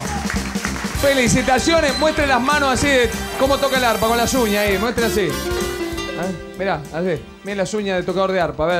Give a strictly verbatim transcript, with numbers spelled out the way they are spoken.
Felicitaciones. Muestren las manos así de cómo toca el arpa, con las uñas ahí. Muestren así. ¿Eh? Mirá, así. Miren las uñas de tocador de arpa. A ver.